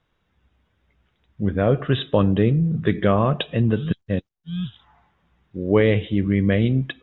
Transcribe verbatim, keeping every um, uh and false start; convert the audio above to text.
Without responding, the guard entered the tent, where he remained